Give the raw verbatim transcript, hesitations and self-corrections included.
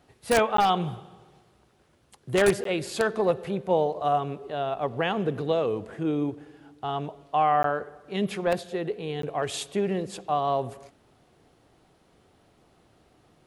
So um, there's a circle of people um, uh, around the globe who um, are interested and are students of